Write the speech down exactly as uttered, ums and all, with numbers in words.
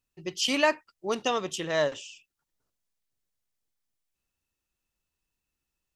بتشيلك وانت ما بتشيلهاش.